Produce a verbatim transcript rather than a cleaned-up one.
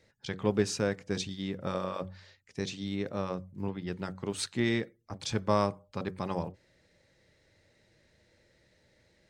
řeklo by se, kteří, kteří mluví jednak rusky a třeba tady panoval